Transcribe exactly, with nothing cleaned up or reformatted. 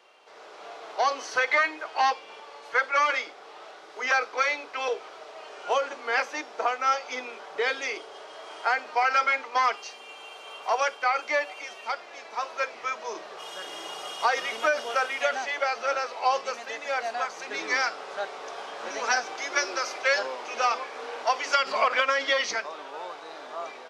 On second of February, we are going to hold massive dharna in Delhi and Parliament March. Our target is thirty thousand people. I request the leadership as well as all the seniors who are sitting here, who has given the strength to the officers' organization.